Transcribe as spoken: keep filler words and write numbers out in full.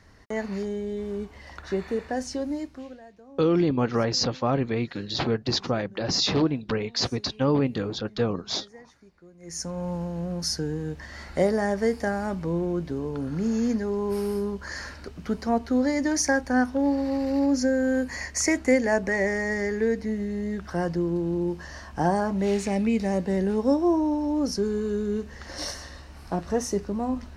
Early motorized safari vehicles were described as shooting brakes with no windows or doors. Elle avait un beau domino, tout entouré de satin rose. C'était la belle du Prado. Ah, mes amis, la belle rose. Après, c'est comment?